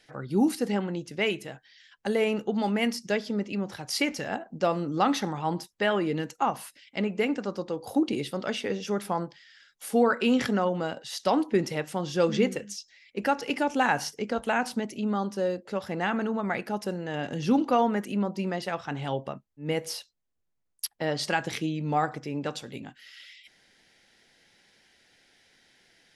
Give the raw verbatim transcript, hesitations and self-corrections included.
Je hoeft het helemaal niet te weten. Alleen op het moment dat je met iemand gaat zitten, dan langzamerhand peil je het af. En ik denk dat dat, dat ook goed is. Want als je een soort van vooringenomen standpunt hebt van zo zit het. Ik had, ik had laatst, ik had laatst met iemand, uh, ik zal geen namen noemen, maar ik had een, uh, een Zoom-call met iemand die mij zou gaan helpen. Met uh, strategie, marketing, dat soort dingen.